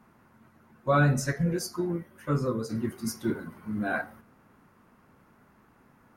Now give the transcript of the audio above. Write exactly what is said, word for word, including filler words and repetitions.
While in secondary school, Schlosser was a gifted student in math.